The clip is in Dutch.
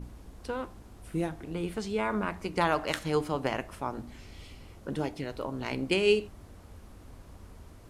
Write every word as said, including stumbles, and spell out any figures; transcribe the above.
ja. levensjaar maakte ik daar ook echt heel veel werk van. Want toen had je dat online date.